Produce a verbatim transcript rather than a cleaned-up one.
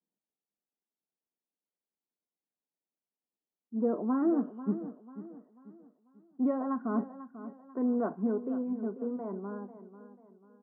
เยอะมาก เยอะนะคะ เป็นแบบ เฮลที เฮลที แมน มาก